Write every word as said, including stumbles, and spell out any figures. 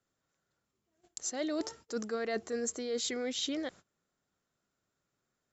салют тут говорят ты настоящий мужчина